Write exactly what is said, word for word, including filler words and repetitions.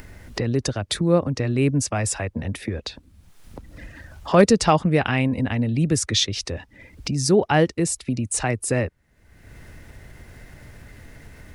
der Literatur und der Lebensweisheiten entführt. Heute tauchen wir ein in eine Liebesgeschichte, die so alt ist wie die Zeit selbst.